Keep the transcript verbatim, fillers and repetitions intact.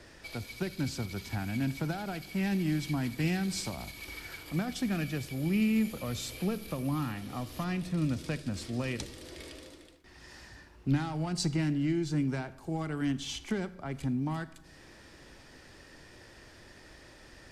the thickness of the tenon, and for that I can use my bandsaw. I'm actually going to just leave or split the line. I'll fine-tune the thickness later. Now, once again, using that quarter-inch strip, I can mark